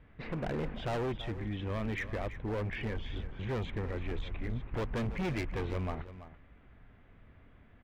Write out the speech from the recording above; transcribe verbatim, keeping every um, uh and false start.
Całej cywilizowany świat, łącznie z Związkiem Radzieckim, potępili te zamachy.